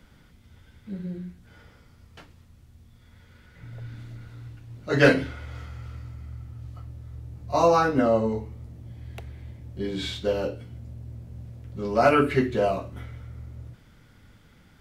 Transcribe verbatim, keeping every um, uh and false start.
Mm-hmm. Again, all I know is that the ladder kicked out